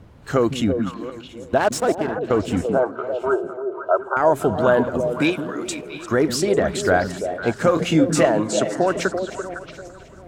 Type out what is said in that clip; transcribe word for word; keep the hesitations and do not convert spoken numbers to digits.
CoQ. That's like in C O Q ten, a powerful blend of beetroot, grapeseed extract, and C O Q ten supports your